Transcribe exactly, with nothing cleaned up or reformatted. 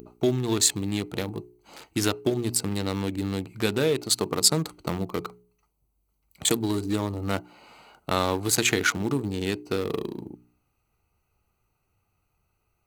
помнилось мне прям вот и запомнится мне на многие-многие года, это сто процентов, потому как все было сделано на а, высочайшем уровне, и это